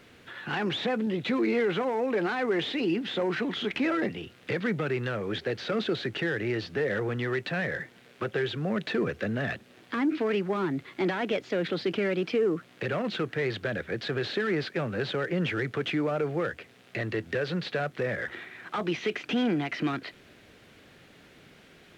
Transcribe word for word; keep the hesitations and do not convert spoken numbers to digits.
I'm seventy-two years old, and I receive Social Security. Everybody knows that Social Security is there when you retire. But there's more to it than that. I'm forty-one, and I get Social Security, too. It also pays benefits if a serious illness or injury puts you out of work. And it doesn't stop there. I'll be sixteen next month.